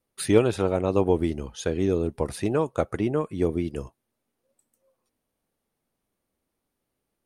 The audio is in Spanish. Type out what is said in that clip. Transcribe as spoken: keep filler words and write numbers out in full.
La producción es el ganado bovino, seguido del porcino, caprino y ovino.